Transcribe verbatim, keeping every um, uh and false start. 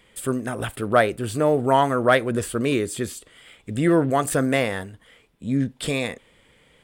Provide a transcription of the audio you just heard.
for not left or right. There's no wrong or right with this for me. It's just, if you were once a man, you can't